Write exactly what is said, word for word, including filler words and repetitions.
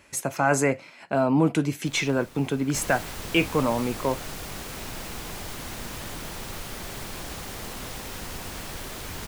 questa fase eh, molto difficile dal punto di vista economico.